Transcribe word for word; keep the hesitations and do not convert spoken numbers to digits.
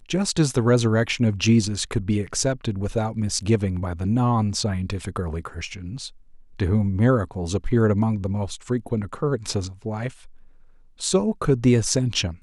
Just as the resurrection of Jesus could be accepted without misgiving by the non-scientific early Christians, to whom miracles appeared among the most frequent occurrences of life, so could the ascension,